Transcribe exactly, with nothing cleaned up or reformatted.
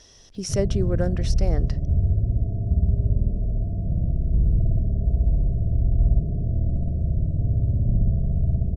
He said you would understand.